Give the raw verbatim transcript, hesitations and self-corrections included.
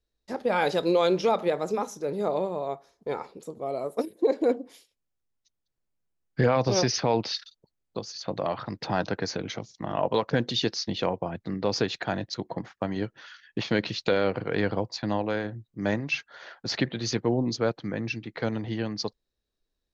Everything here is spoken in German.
Ich habe ja, ich habe einen neuen Job. Ja, was machst du denn? Ja, oh, ja, so war das. Ja, das Ja, ist halt, das ist halt auch ein Teil der Gesellschaft. Ne? Aber da könnte ich jetzt nicht arbeiten. Da sehe ich keine Zukunft bei mir. Ich bin wirklich der eher rationale Mensch. Es gibt ja diese bewundernswerten Menschen, die können hier in so